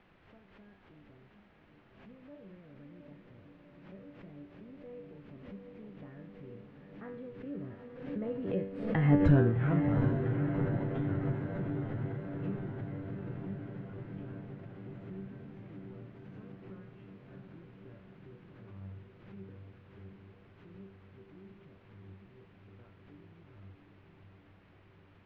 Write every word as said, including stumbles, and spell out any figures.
Maybe it's a head turn.